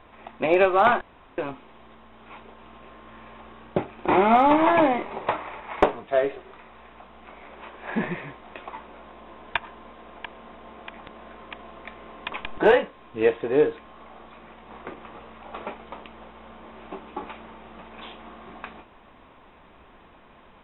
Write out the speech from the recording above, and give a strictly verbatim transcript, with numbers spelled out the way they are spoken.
Native on. Alright. We'll taste it. Good? Yes, it is.